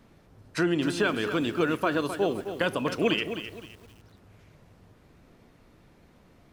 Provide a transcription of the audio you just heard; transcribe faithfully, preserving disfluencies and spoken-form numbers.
至于你们县委和你个人犯下的错误该怎么处理，